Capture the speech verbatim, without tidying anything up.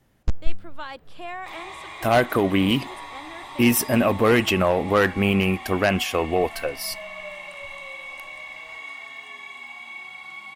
They provide care and support. Tarcowie is an Aboriginal word meaning torrential waters.